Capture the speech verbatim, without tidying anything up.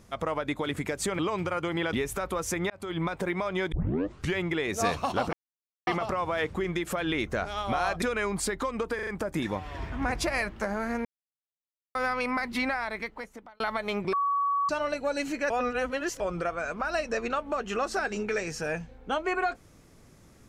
La prova di qualificazione Londra duemila gli è stato assegnato il matrimonio di più inglese. No. La prima prova è quindi fallita, no. ma ha un secondo tentativo. Ma certo, dovevo immaginare che questi parlavano inglese. Sono le qualificazioni, mi risponda, ma lei Davino Boggi lo sa l'inglese? Non vi preoccupate.